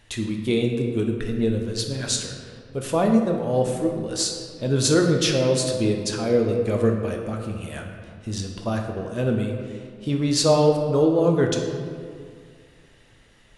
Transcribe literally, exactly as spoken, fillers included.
to regain the good opinion of his master, but finding them all fruitless, and observing Charles to be entirely governed by Buckingham, his implacable enemy, he resolved no longer to